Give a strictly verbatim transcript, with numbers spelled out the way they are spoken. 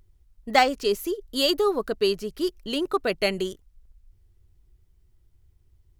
దయచేసి ఏదో ఒక పేజీకి లింకు పెట్టండి.